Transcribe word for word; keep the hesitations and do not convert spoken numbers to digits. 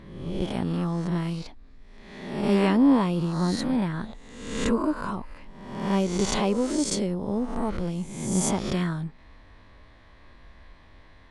and the old maid. A young lady once went out, took a cock, laid the table for two all properly, and sat down.